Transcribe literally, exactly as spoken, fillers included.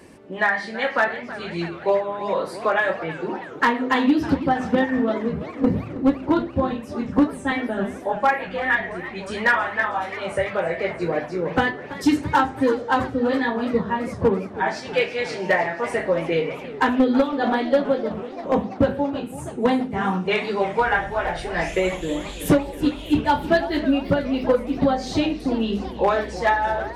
I, I used to pass very well with, with, with good points, with good symbols. But just after after when I went to high school, I'm no longer, my level of, of performance went down. So it, it affected me badly because it was shame to me.